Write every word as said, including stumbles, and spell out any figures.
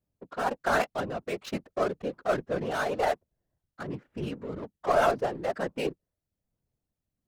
मुखार कांय अनपेक्षीत अर्थीक अडचणी आयल्यात आनी फी भरूंक कळाव जाल्ल्या खातीर